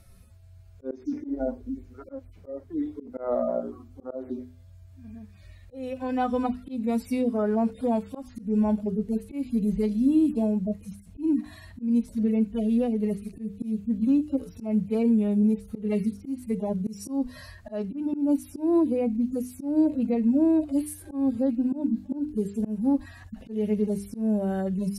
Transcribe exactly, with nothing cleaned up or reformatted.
Et on a remarqué bien sûr l'entrée en force des membres de P C chez les alliés, dont Baptiste Pine, ministre de l'Intérieur et de la Sécurité publique, Ousmane Diagne, ministre de la Justice, les gardes des Sceaux, euh, des nominations, réhabilitation également. Est-ce un règlement du compte selon vous, après les révélations euh, bien sûr